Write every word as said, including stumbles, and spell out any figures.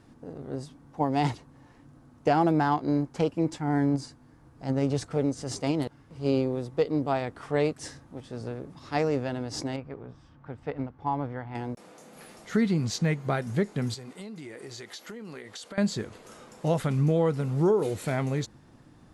this poor man, down a mountain, taking turns, and they just couldn't sustain it. He was bitten by a krait, which is a highly venomous snake. It was, could fit in the palm of your hand. Treating snakebite victims in India is extremely expensive, often more than rural families.